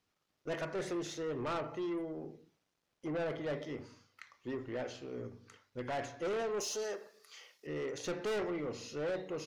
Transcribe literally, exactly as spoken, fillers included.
δεκατέσσερις Μαρτίου, ημέρα Κυριακή δύο χιλιάδες δεκαέξι, έδωσε ε, Σεπτέμβριος έτος